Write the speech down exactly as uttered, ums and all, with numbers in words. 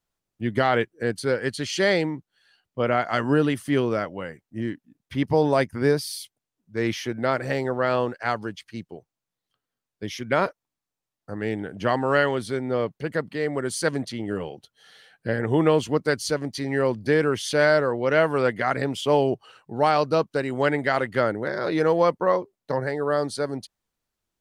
You got it. It's a, it's a shame, but I, I really feel that way. You people like this, they should not hang around average people. They should not. I mean, John Moran was in the pickup game with a seventeen-year-old. And who knows what that seventeen-year-old did or said or whatever that got him so riled up that he went and got a gun. Well, you know what, bro? Don't hang around seventeen.